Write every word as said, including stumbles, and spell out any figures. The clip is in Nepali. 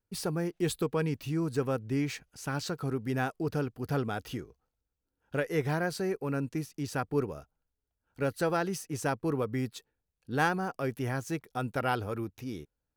समय यस्तो पनि थियो जब देश शासकहरूबिना उथलपुथलमा थियो र एघार सय उनन्तिस इसापूर्व र चवालिस इसापूर्वबिच लामा ऐतिहासिक अन्तरालहरू थिए।